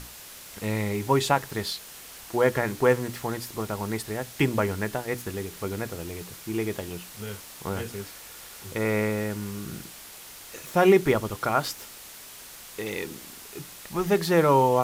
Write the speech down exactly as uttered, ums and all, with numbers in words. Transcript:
Ε, η voice actress που, έκανε, που έδινε τη φωνή της στην πρωταγωνίστρια, την Μπαϊονέτα, έτσι δεν λέγεται, Μπαϊονέτα δεν λέγεται, ή λέγεται αλλιώς. Ναι, έτσι, έτσι. Ε, θα λείπει από το cast. Ε, δεν ξέρω